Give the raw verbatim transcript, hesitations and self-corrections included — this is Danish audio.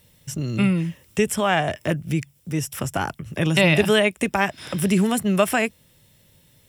Sådan, mm. Det tror jeg, at vi vidste fra starten. Eller sådan, ja, ja. Det ved jeg ikke. Det er bare, fordi hun var sådan, hvorfor ikke